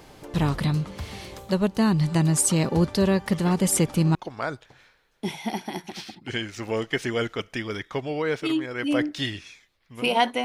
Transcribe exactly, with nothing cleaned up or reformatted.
Program. Dobar dan, danas je utorak dvadeseti mal. Supongo que es igual contigo, de cómo voy a hacer mi arepa aquí. ¿No? Fíjate.